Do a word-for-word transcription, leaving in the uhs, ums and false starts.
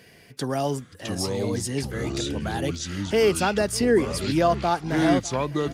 Terrell, as Terrell, he always is, very diplomatic. Is hey, it's not that serious. We all thought in the hey, it's not that